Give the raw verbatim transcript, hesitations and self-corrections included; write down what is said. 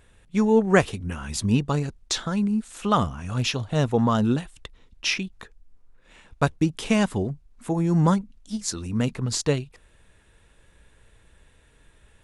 You will recognize me by a tiny fly I shall have on my left cheek. But be careful, for you might easily make a mistake.